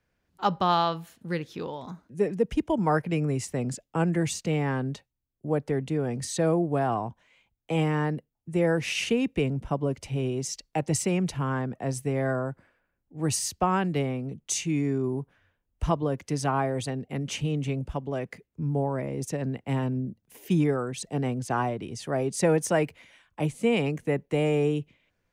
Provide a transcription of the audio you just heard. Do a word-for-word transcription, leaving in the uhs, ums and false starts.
above ridicule. The, the people marketing these things understand what they're doing so well, and they're shaping public taste at the same time as they're responding to public desires and, and changing public mores and, and fears and anxieties, right? So it's like, I think that they